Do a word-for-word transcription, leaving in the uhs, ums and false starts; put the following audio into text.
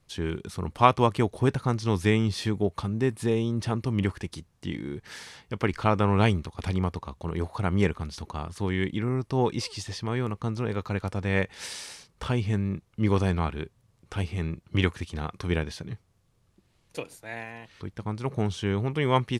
中そのパート分けを超えた感じの全員集合感で全員ちゃんと魅力的っていう、やっぱり体のラインとか谷間とかこの横から見える感じとか、そういういろいろと意識してしまうような感じの描かれ方で、大変見応えのある大変魅力的な扉でしたね。そうですね。といった感じの今週、本当にワンピー